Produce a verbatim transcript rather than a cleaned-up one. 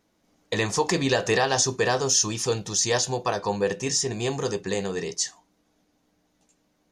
El enfoque bilateral ha superado suizo entusiasmo para convertirse en miembro de pleno derecho.